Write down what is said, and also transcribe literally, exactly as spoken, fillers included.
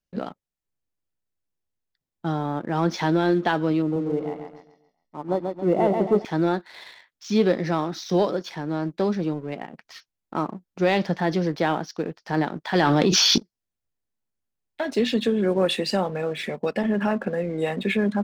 个，呃，然后前端大部分用的都是 React， 啊，那 React 做前端，基本上所有的前端都是用 React， 啊 ，React 它就是 JavaScript， 它两它两个一起。那即使就是如果学校没有学过，但是他可能语言就是他